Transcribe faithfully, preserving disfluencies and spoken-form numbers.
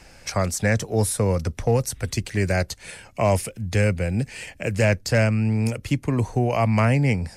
Transnet, also the ports, particularly that of Durban, that um, people who are mining